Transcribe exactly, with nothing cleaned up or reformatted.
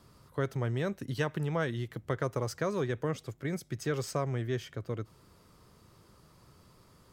в какой-то момент, и я понимаю, и пока ты рассказывал, я понял, что, в принципе, те же самые вещи, которые